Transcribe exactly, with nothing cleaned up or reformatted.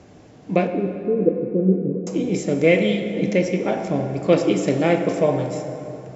But it is a very intensive art form because it's a live performance.